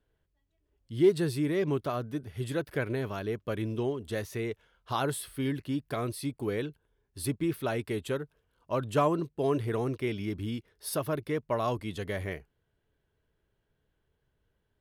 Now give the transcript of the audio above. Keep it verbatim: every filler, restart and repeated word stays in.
یہ جزیرے متعدد ہجرت کرنے والے پرندوں جیسے ہارسفیلڈ کی کانسی کویل، زپی فلائی کیچر اور جاون پونڈ ہیرون کے لیے بھی سفر کے پڑاؤ کی جگہ ہیں۔